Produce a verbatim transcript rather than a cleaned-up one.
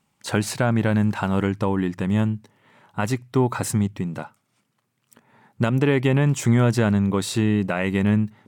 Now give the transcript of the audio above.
절실함이라는 단어를 떠올릴 때면 아직도 가슴이 뛴다. 남들에게는 중요하지 않은 것이 나에게는